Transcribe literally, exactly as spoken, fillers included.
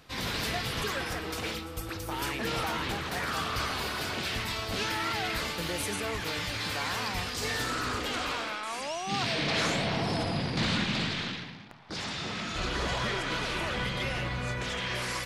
Fine, fine. This is over. Bye.